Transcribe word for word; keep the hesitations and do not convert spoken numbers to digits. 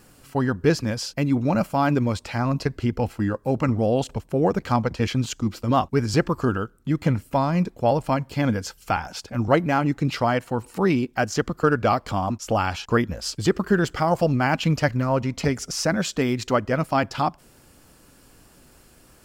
for your business, and you want to find the most talented people for your open roles before the competition scoops them up. With ZipRecruiter, you can find qualified candidates fast. And right now you can try it for free at ZipRecruiter.com slash greatness. ZipRecruiter's powerful matching technology takes center stage to identify top